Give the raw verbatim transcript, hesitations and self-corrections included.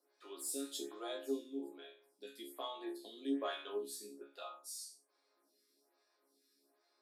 It was such a gradual movement that you found it only by noticing the dots.